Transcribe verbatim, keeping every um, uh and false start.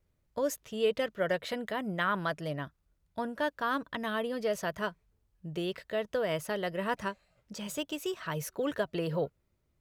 उस theatre production का नाम मत लेना। उनका काम अनाड़ियों जैसा था। देखकर तो ऐसा लग रहा था जैसे किसी हाई स्कूल का प्ले हो।